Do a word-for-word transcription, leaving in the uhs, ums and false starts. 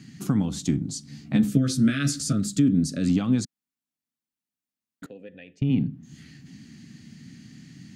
for most students and forced masks on students as young as COVID nineteen.